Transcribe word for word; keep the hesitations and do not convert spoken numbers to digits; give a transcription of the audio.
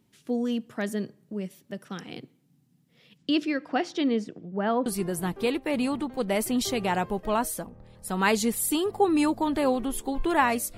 fully present with the client. If your question is well... Produzidas naquele período pudessem chegar à população. São mais de cinco mil conteúdos culturais